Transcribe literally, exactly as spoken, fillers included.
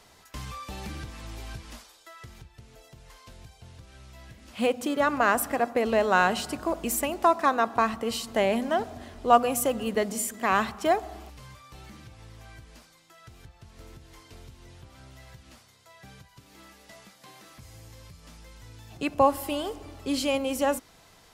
Retire a máscara pelo elástico e, sem tocar na parte externa, logo em seguida descarte-a. E por fim, higienize as